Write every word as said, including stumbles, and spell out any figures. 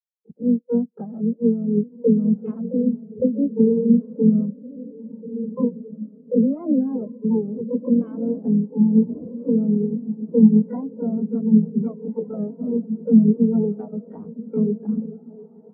Is your son here? Is my happy? Is he really here? We all know it's you. It's just a matter of me hearing and also having a helpful and really better stuff goes back.